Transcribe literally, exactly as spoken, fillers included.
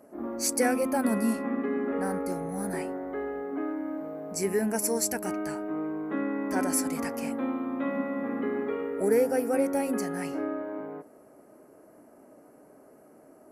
してあげたのになんて思わない。自分がそうしたかった。ただそれだけ。お礼が言われたいんじゃない。